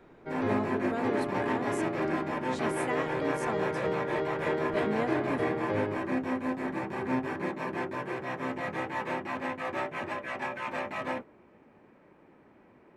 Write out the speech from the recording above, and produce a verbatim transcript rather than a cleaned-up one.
Her brothers were absent. She sat in solitude, but never before.